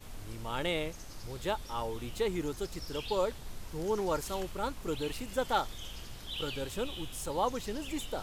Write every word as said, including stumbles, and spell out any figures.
निमाणें म्हज्या आवडीच्या हिरोचो चित्रपट दोन वर्सां उपरांत प्रदर्शीत जाता. प्रदर्शन उत्सवाभशेनच दिसता.